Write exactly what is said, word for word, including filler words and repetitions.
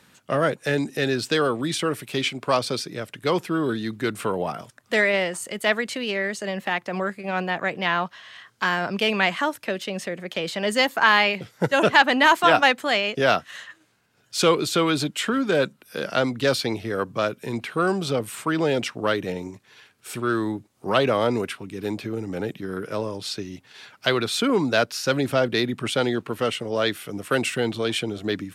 All right. And and is there a recertification process that you have to go through, or are you good for a while? There is. It's every two years. And in fact, I'm working on that right now. Uh, I'm getting my health coaching certification, as if I don't have enough yeah. on my plate. Yeah. So so is it true that, uh, I'm guessing here, but in terms of freelance writing through Write On, which we'll get into in a minute, your L L C, I would assume that's seventy-five to eighty percent of your professional life, and the French translation is maybe